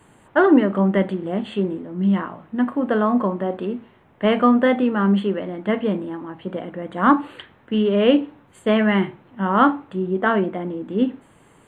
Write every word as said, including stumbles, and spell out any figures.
အဲ့လိုမျိုးဂုံတက်တီလည်းရှိနေလို့မရဘူးနှစ်ခုသလုံးဂုံတက်တီဘယ်ဂုံတက်တီမှမရှိပဲနဲ့ဓာတ်ပြန်နေရမှာဖြစ်တဲ့အတွက်ကြောင့် pH seven အော်ဒီရေတောက်ရေတန်းနေဒီ